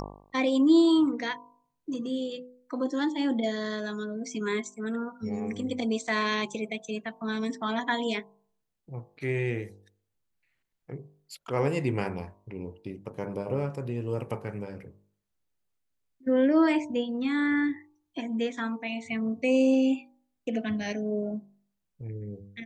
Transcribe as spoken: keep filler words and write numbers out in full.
Hari ini enggak. Jadi kebetulan saya udah lama lulus sih Mas. Cuman hmm. mungkin kita bisa cerita-cerita pengalaman sekolah kali ya. Oke. Sekolahnya di mana dulu? Di Pekanbaru atau di luar Pekanbaru? Dulu S D-nya S D sampai S M P di Pekanbaru. Hmm.